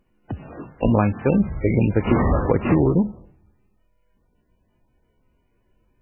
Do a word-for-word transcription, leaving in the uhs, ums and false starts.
Vamos lá então, pegamos aqui o pacote ouro.